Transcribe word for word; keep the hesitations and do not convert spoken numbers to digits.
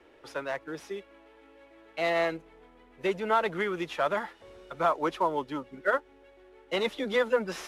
percent accuracy, and they do not agree with each other about which one will do better. And if you give them the